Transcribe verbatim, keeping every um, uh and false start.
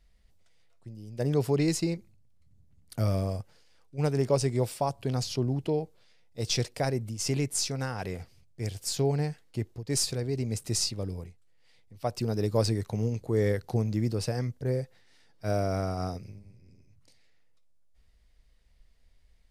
Quindi in Danilo Foresi uh, una delle cose che ho fatto in assoluto è cercare di selezionare persone che potessero avere i miei stessi valori. Infatti una delle cose che comunque condivido sempre uh,